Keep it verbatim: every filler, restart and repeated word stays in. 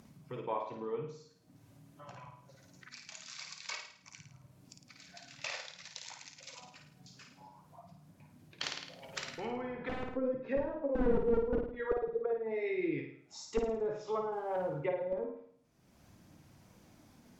for the Boston Bruins. We've got for the Capitals a rookie resume, Stanislav Gayev.